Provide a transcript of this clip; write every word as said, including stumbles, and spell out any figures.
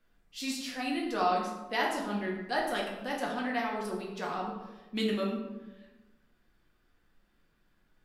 She's training dogs. That's a hundred. That's like that's a hundred hours a week job minimum.